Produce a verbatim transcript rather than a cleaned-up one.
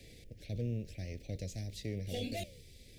เขาเป็นใครพอจะทราบชื่อไหมครับผม